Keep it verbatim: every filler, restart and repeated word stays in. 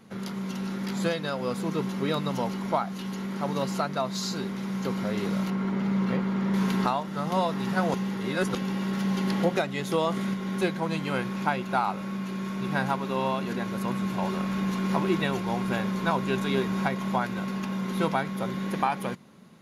所以呢，我的速度不用那么快，差不多三到四就可以了。OK， 好，然后你看我移的时候，我感觉说这个空间有点太大了。你看，差不多有两个手指头了，差不多一点五公分。那我觉得这有点太宽了，所以我把它转，再把它转。